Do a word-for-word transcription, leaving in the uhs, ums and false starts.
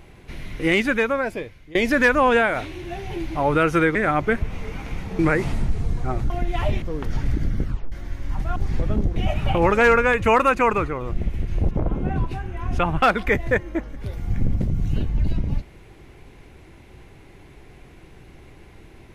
यहीं से दे दो, वैसे यहीं से दे दो, हो जाएगा। हाँ उधर से देखो यहाँ पे भाई। हाँ उड़ गई उड़ गई, छोड़ दो छोड़ दो छोड़ दो, संभाल के।